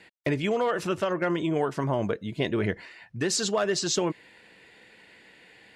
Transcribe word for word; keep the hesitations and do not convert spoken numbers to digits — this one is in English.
And if you want to work for the federal government, you can work from home, but you can't do it here. This is why this is so important.